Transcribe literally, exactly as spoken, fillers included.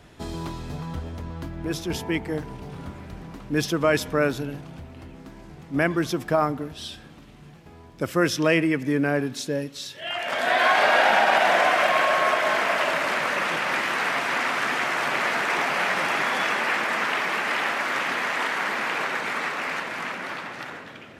Mister Speaker, Mister Vice President, members of Congress, the First Lady of the United States.